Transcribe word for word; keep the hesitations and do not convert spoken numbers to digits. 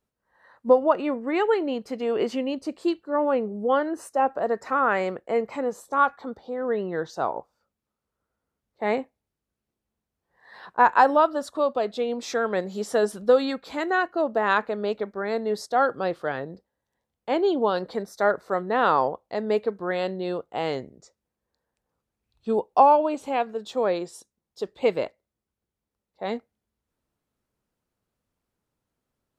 But what you really need to do is you need to keep growing one step at a time and kind of stop comparing yourself. Okay? I, I love this quote by James Sherman. He says, though you cannot go back and make a brand new start, my friend, anyone can start from now and make a brand new end. You always have the choice to pivot. Okay?